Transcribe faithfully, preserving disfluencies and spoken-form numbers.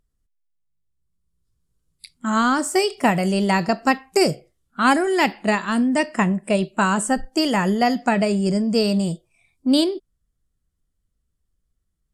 ஆசை கடலில் அகப்பட்டு அருளற்ற அந்த கண்கை பாசத்தில் அல்லல் பட இருந்தேனே நின்